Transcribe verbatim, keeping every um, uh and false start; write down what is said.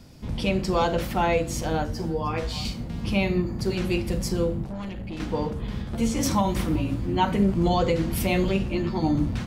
came to other fights uh, to watch, came to Invicta to honor people. This is home for me, nothing more than family and home.